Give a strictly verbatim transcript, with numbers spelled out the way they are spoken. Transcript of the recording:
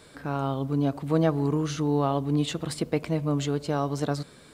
alebo nejakú voňavú rúžu alebo niečo proste pekné v mojom živote alebo zrazu